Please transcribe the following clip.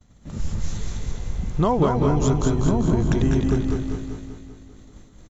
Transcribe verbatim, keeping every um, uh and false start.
Новая музыка, новые клипы.